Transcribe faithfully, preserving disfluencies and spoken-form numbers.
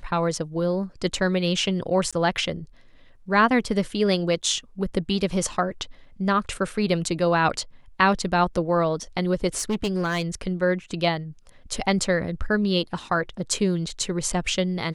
powers of will, determination, or selection, rather to the feeling which, with the beat of his heart, knocked for freedom to go out, out about the world, and with its sweeping lines converged again, to enter and permeate a heart attuned to reception and